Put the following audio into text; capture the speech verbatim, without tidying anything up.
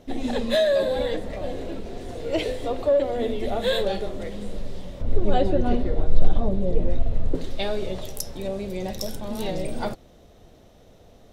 It's so cold already. I feel like I'm ready. Come on, should take your one shot. Oh, yeah. yeah. Oh, yeah. You gonna leave me in that one? Yeah. yeah.